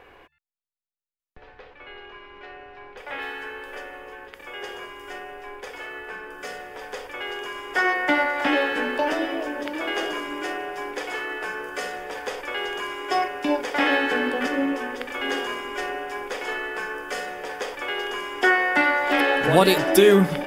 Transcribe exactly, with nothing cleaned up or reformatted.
What it do?